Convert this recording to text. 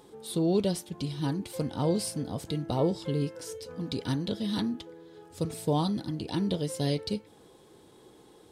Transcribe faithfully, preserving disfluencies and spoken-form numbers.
so dass du die Hand von außen auf den Bauch legst und die andere Hand von vorn an die andere Seite